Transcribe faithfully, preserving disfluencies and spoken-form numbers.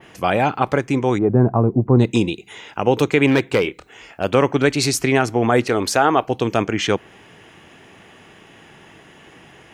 dvaja a predtým bol jeden, ale úplne iný. A bol to Kevin McCabe. Do roku dvetisíctrinásť bol majiteľom sám a potom tam prišiel